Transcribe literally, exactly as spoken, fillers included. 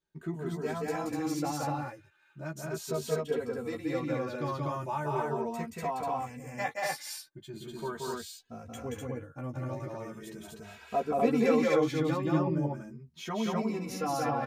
Vancouver's downtown side. That's, That's the subject, subject of the video that has gone, gone viral on TikTok and X, which is, which is of course, uh, Twitter. Twitter. I don't think, I don't think I'll ever stick to that. Uh, the, uh, video, the video shows a young, young woman showing, showing the inside